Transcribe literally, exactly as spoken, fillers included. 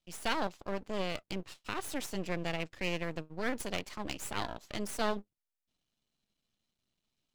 myself or the imposter syndrome that I've created or the words that I tell myself. And so